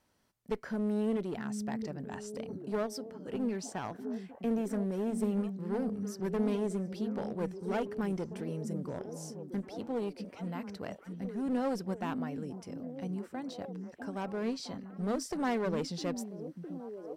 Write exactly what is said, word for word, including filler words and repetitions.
the community aspect of investing. You're also putting yourself in these amazing rooms with amazing people with like-minded dreams and goals, and people you can connect with, and who knows what that might lead to. A new friendship, collaboration. Most of my relationships